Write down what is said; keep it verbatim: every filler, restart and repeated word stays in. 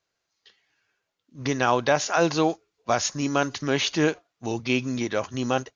Genau das also, was niemand möchte, wogegen jedoch niemand